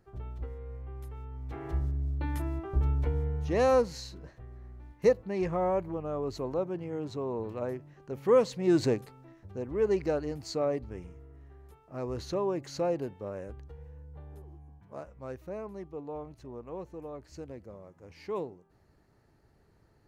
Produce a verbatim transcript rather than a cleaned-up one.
Jazz hit me hard when I was eleven years old. I, the first music that really got inside me, I was so excited by it. My, my family belonged to an Orthodox synagogue, a shul.